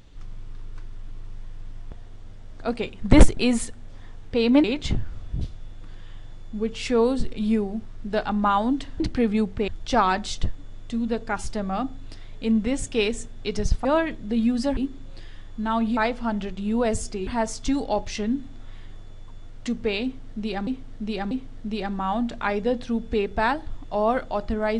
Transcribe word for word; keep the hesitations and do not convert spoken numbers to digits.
Okay, this is payment page, which shows you the amount preview pay charged to the customer. In this case, it is for the user. Now five hundred U S D has two options to pay the um, the um, the amount either through PayPal or authorized